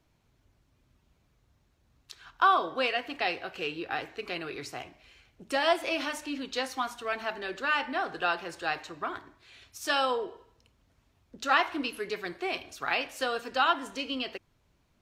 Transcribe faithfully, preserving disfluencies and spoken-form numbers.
Oh, wait, I think I, okay, you, I think I know what you're saying. Does a husky who just wants to run have no drive? No, the dog has drive to run. So drive can be for different things, right? So if a dog is digging at the